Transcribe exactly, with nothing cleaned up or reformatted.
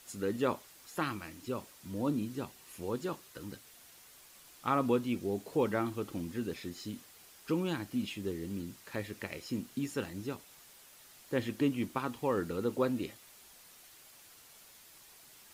指的教、萨满教、摩尼教、佛教等等。阿拉伯帝国扩张和统治的时期，中亚地区的人民开始改信伊斯兰教，但是根据巴托尔德的观点，